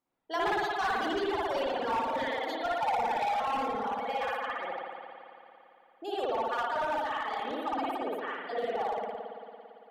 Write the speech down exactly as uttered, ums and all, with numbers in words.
แล้วมันก่อนที่พี่จะคุยกับน้องนะพี่ก็โทรมาแต่ข้อมูลน้องไม่ได้รับสายนี่อยู่ตรงเคาน์เตอร์ค่ะแต่นี่เขาไม่สื่อสารกันเลยหรอก